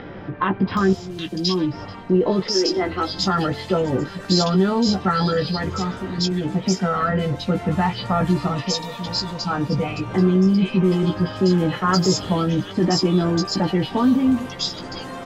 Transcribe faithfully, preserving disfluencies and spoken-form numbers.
At the time we needed the most, we ultimately then have farmers stalled. We all know the farmers right across the E U, in particular Ireland, put the best produce on table multiple times a day, and they need to be able to see and have this fund so that they know that there's funding